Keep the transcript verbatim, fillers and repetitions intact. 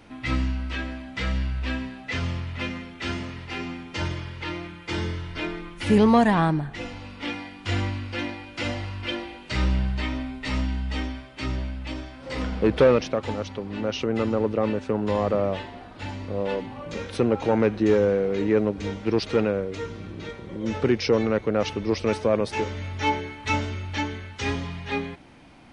Filmorama. I to je znači tako nešto, mešavina melodrame, film noara, crne komedije, jednog društvene priče o nekoj nešto društvenoj stvarnosti.